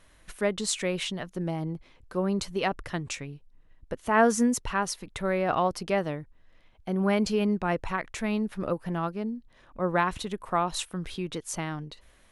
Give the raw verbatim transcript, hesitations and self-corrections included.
registration of the men going to the up-country, but thousands passed Victoria altogether, and went in by pack train from Okanagan or rafted across from Puget Sound.